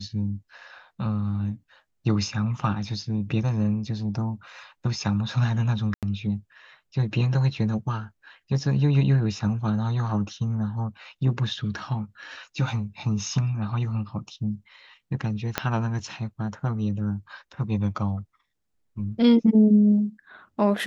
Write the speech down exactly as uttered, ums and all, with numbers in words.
是嗯、呃有想法，就是别的人就是都都想不出来的那种感觉，就别人都会觉得哇，就是又又又有想法，然后又好听，然后又不俗套，就很很新，然后又很好听，就感觉他的那个才华特别的特别的高。嗯。嗯，哦，